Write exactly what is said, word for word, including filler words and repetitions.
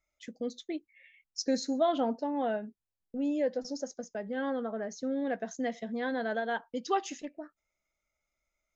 tu construis. Parce que souvent, j'entends, euh, oui, de toute façon, ça se passe pas bien dans la relation, la personne n'a fait rien, nanana. Mais toi, tu fais quoi?